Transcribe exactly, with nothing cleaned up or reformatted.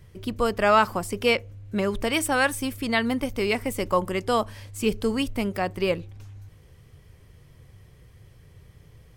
equipo de trabajo, así que me gustaría saber si finalmente este viaje se concretó, si estuviste en Catriel.